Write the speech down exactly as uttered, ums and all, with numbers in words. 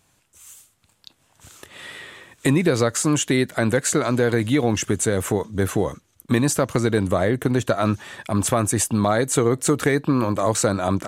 In Niedersachsen steht ein Wechsel an der Regierungsspitze bevor. Ministerpräsident Weil kündigte an, am zwanzigsten Mai zurückzutreten und auch sein Amt